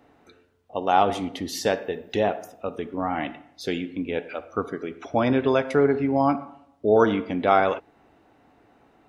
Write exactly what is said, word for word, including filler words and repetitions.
allows you to set the depth of the grind. So you can get a perfectly pointed electrode if you want, or you can dial it.